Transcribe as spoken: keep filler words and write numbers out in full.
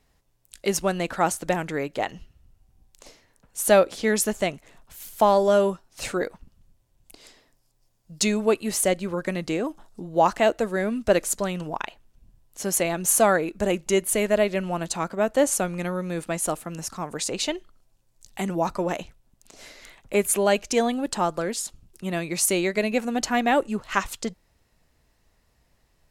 is when they cross the boundary again. So here's the thing. Follow through. Do what you said you were going to do. Walk out the room, but explain why. So say, I'm sorry, but I did say that I didn't want to talk about this, so I'm going to remove myself from this conversation, and walk away. It's like dealing with toddlers. You know, you say you're going to give them a timeout, you have to.